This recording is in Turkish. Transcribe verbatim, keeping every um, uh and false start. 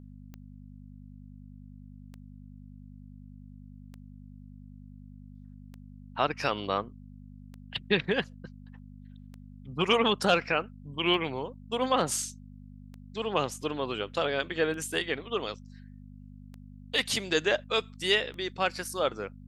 Tarkan'dan durur mu Tarkan? Durur mu? Durmaz. Durmaz. Durmaz hocam. Tarkan bir kere listeye geldi mi durmaz. Ekim'de de Öp diye bir parçası vardı.